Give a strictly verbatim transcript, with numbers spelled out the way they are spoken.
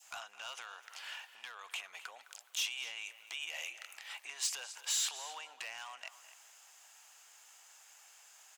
Another neurochemical, G A B A, is the slowing down